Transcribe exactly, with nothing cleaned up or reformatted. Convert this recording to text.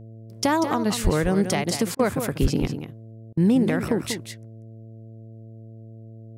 Totaal anders voor dan tijdens de vorige verkiezingen. Minder goed.